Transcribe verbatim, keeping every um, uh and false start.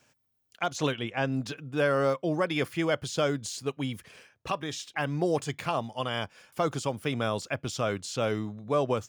Absolutely. And there are already a few episodes that we've published and more to come on our Focus on Females episodes. So well worth